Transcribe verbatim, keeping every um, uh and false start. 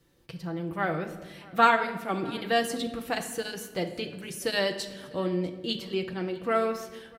Italian growth, varying from university professors that did research on Italy economic growth